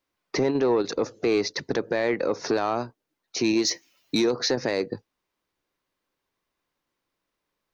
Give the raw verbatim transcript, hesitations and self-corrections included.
Thin rolls of paste prepared of flour, cheese, yolks of egg.